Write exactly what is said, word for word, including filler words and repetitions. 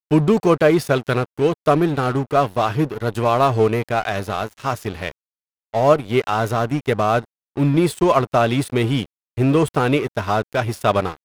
پڈوکوٹئی سلطنت کو تمل ناڈو کا واحد رجواڑہ ہونے کا اعزاز حاصل ہے اور یہ آزادی کے بعد انیس سو اڈتالیس میں ہی ہندوستانی اتحاد کا حصہ بنا۔